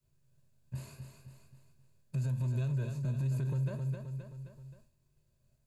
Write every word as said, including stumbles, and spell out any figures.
Pues en Fundiantes, ¿no te diste cuenta?